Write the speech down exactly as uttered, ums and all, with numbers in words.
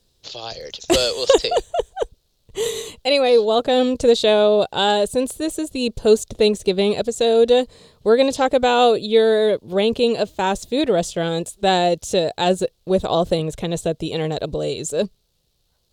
fired, but we'll see. Anyway, welcome to the show. Uh, since this is the post-Thanksgiving episode, we're going to talk about your ranking of fast food restaurants that, uh, as with all things, kind of set the internet ablaze.